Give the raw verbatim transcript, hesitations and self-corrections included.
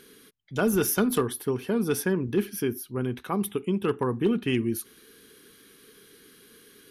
Does the sensor still have the same deficits when it comes to interoperability with